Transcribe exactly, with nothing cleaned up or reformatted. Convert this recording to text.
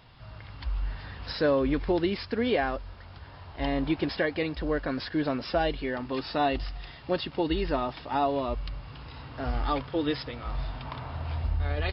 So you'll pull these three out, and you can start getting to work on the screws on the side here, on both sides. Once you pull these off, I'll uh, uh, I'll pull this thing off. All right. I